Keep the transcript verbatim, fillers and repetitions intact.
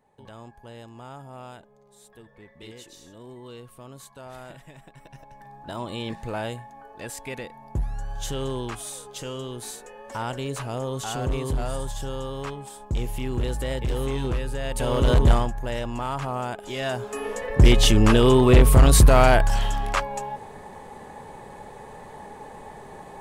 Don't play in my heart, stupid bitch. bitch. You knew it from the start. Don't even play. Let's get it. Choose, choose. All these hoes choose. All these hoes choose. If you is that dude, if you is that told dude. her don't play in my heart. Yeah. Bitch, you knew it from the start.